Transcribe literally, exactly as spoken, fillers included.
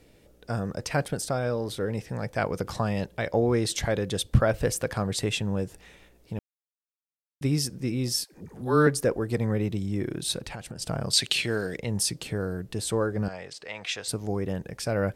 um, attachment styles or anything like that with a client, I always try to just preface the conversation with, you know, these these words that we're getting ready to use: attachment styles, secure, insecure, disorganized, anxious, avoidant, et cetera.